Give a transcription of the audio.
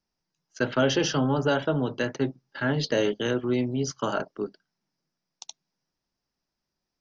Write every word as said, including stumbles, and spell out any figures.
سفارش شما ظرف مدت پنج دقیقه روی میز خواهد بود.